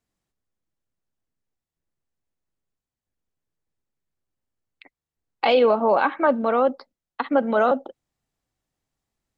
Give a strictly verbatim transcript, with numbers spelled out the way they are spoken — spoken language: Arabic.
ايوه، هو احمد مراد. احمد مراد.